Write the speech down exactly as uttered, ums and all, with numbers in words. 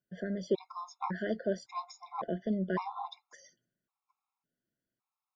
Pharmaceuticals are high-cost drugs that are often biologics.